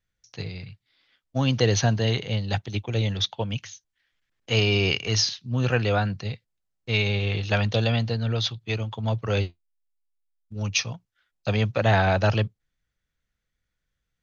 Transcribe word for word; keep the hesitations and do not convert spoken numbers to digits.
este, muy interesante en las películas y en los cómics. Eh, es muy relevante. Eh, lamentablemente no lo supieron cómo aprovechar mucho, también para darle